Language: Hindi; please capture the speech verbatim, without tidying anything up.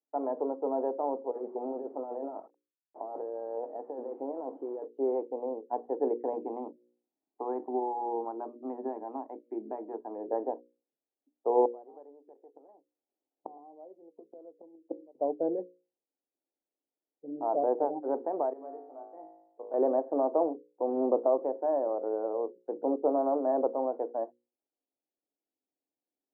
सब मैं तुम्हें सुना देता हूँ, थोड़ी तुम मुझे सुना देना, और ऐसे देखेंगे ना कि अच्छी है कि नहीं, अच्छे से लिख रहे हैं कि नहीं, तो एक वो मतलब मिल जाएगा ना, एक फीडबैक जैसा मिल जाएगा। तो बारी बारी भी करके सुने। हाँ भाई बिल्कुल, पहले तुम तुम बताओ पहले। हाँ तो ऐसा करते हैं, बारी बारी सुनाते हैं। तो पहले मैं सुनाता हूँ, तुम बताओ कैसा है, और फिर तुम सुनाना, मैं बताऊंगा कैसा है।